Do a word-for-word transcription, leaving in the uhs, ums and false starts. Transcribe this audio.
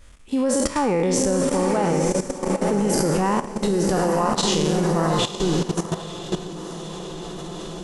He was attired as though for a wedding, from his cravat to his double watch chain and varnished boots.